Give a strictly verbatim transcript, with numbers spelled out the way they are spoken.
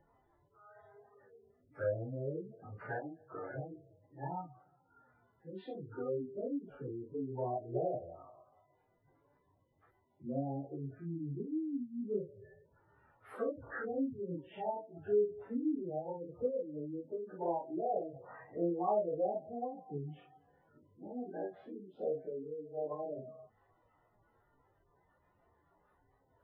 family and friends, great. Now, there's some great things for you to think about law. Now, if you read First Corinthians chapter fifteen, all of a sudden, when you think about love, in light of that passage, man, that seems like a little lot of